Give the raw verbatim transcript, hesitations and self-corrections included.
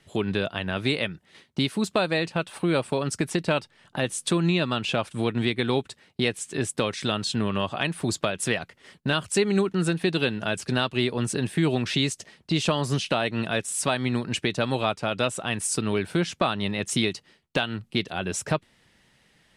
Runde einer W M. Die Fußballwelt hat früher vor uns gezittert. Als Turniermannschaft wurden wir gelobt. Jetzt ist Deutschland nur noch ein Fußballzwerg. Nach zehn Minuten sind wir drin, als Gnabry uns in Führung schießt. Die Chancen steigen, als zwei Minuten später Morata das eins zu null für Spanien erzielt. Dann geht alles kaputt.